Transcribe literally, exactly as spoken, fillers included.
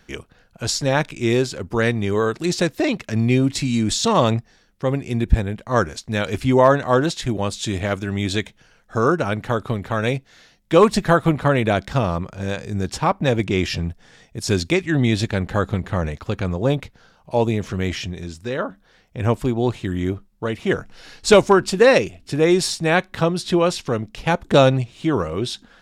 A Snack is a brand new, or at least I think a new to you song from an independent artist. Now, if you are an artist who wants to have their music heard on Car Con Carne, go to car con carne dot com. Uh, in the top navigation, it says Get Your Music on Car Con Carne. Click on the link. All the information is there, and hopefully we'll hear you right here. So for today, today's snack comes to us from Capgun Heroes.